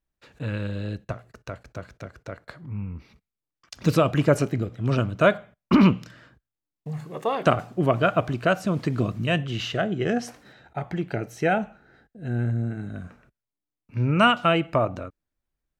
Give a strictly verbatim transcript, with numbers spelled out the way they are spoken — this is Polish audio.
E, tak, tak, tak, tak, tak. Mm. To co, aplikacja tygodnia? Możemy, tak? No, chyba tak. Tak, uwaga, aplikacją tygodnia dzisiaj jest aplikacja e, na iPada.